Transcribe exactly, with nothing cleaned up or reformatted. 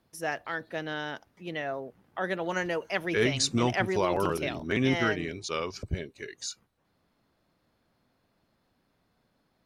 that aren't gonna, you know, are gonna want to know everything. Eggs, milk, every and flour are the main and, ingredients of pancakes.